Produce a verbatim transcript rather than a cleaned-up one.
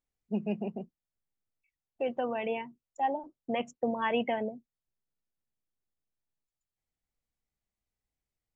फिर तो बढ़िया। चलो, नेक्स्ट तुम्हारी टर्न है।